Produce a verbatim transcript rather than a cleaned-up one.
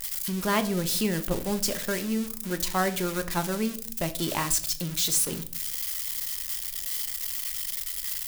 I'm glad you are here, but won't it hurt you, retard your recovery? Becky asked anxiously.